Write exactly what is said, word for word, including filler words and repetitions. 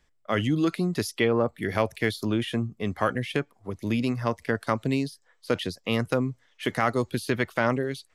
Are you looking to scale up your healthcare solution in partnership with leading healthcare companies such as Anthem, Chicago Pacific Founders,